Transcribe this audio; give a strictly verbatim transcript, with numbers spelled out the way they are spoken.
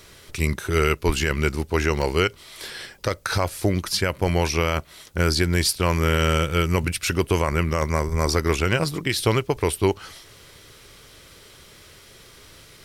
parking podziemny, dwupoziomowy. Taka funkcja pomoże z jednej strony no, być przygotowanym na, na, na zagrożenia, a z drugiej strony po prostu